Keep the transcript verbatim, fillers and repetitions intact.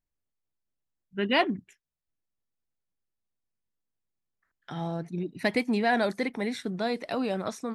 بجد. اه دي فاتتني بقى، انا قلت لك ماليش في الدايت قوي انا اصلا.